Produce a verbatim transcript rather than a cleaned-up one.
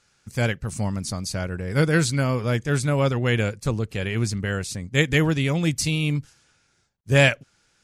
pathetic performance on Saturday. There's no like, there's no other way to, to look at it. It was embarrassing. They they were the only team that